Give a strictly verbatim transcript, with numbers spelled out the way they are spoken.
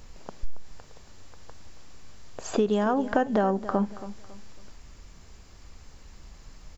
сериал гадалка